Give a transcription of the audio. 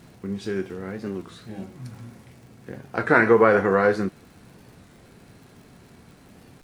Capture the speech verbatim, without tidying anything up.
When you say the horizon looks... Yeah. Mm-hmm. Yeah. I kind of go by the horizon.